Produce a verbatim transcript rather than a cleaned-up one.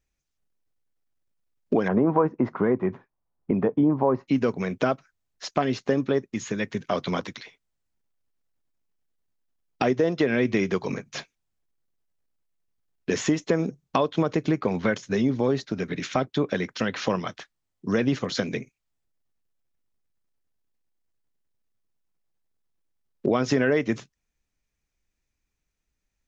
When an invoice is created, in the Invoice eDocument tab, Spanish template is selected automatically. I then generate the eDocument. The system automatically converts the invoice to the Verifactu electronic format, ready for sending. Once generated,